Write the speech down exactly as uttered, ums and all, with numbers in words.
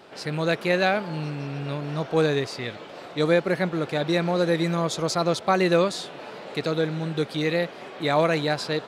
Si moda queda, no, no puedo decir. Yo veo, por ejemplo, que había moda de vinos rosados pálidos, que todo el mundo quiere, y ahora ya se